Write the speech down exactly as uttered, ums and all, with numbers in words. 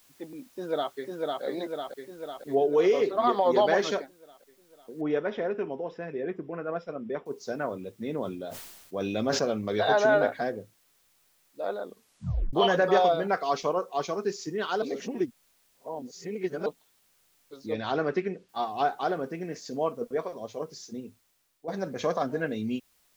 تزرع فيه تزرع فيه تزرع فيه تزرع فيه وايه يا باشا. ويا باشا يا ريت الموضوع سهل، يا ريت البونه ده مثلا بياخد سنه ولا اتنين ولا ولا مثلا ما بياخدش لا لا منك حاجه. لا لا لا البونه ده بياخد منك عشرات عشرات السنين على ما تيجي اه السنين كده يعني على ما تيجي على ما تيجي الثمار ده بياخد عشرات السنين، واحنا البشوات عندنا نايمين.